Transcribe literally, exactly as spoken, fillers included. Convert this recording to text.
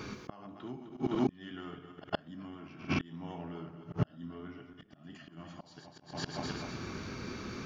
Parenteau, il est, le, à Limoges, il est mort le, à Limoges, est un écrivain français.